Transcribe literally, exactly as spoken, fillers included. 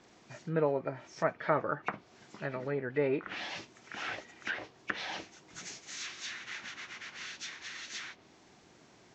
middle of the front cover at a later date.